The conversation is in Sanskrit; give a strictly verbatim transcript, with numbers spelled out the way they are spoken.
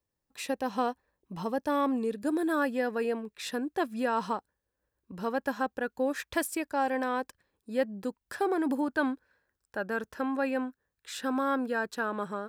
क्षतः भवतां निर्गमनाय वयं क्षन्तव्याः। भवतः प्रकोष्ठस्य कारणात् यत् दुःखम् अनुभूतं तदर्थं वयं क्षमां याचामः।